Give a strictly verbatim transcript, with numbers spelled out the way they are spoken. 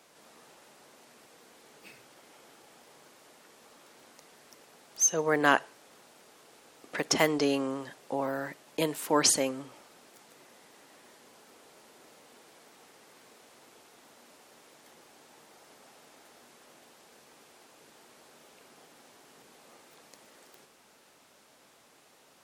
So we're not pretending or enforcing.